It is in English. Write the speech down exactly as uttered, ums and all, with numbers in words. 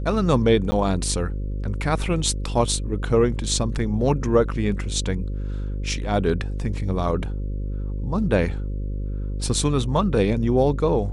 Eleanor made no answer, and Catherine's thoughts recurring to something more directly interesting, she added, thinking aloud, "Monday. So soon as Monday, and you all go.